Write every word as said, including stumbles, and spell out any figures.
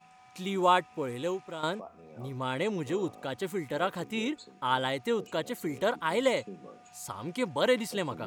इतली वाट पळयले उपरांत निमाणें म्हज्या उदकाच्या फिल्टराखातीर आलायते उदकाचें फिल्टर आयलें. सामकें बरें दिसलें म्हाका.